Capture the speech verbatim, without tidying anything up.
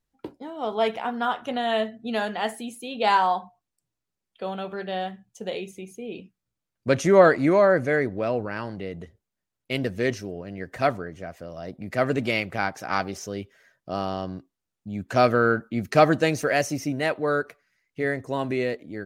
oh, like I'm not gonna, you know, an S E C gal going over to, to the A C C. But you are you are a very well-rounded individual in your coverage, I feel like. You cover the Gamecocks, obviously. Um, you covered you've covered things for S E C Network here in Columbia. You're